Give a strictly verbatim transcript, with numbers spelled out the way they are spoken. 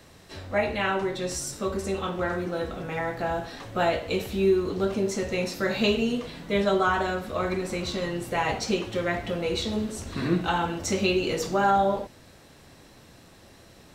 Right now we're just focusing on where we live, America, but if you look into things for Haiti, there's a lot of organizations that take direct donations mm-hmm. um, to Haiti as well.